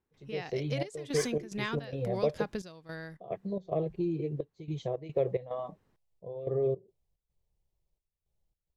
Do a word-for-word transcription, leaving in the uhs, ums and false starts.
चीज़ें Yeah, सही it हैं is तो फिर interesting कोई because now इश्यू नहीं that the है, World but Cup is over. आठ नौ साल की एक बच्चे की शादी कर देना और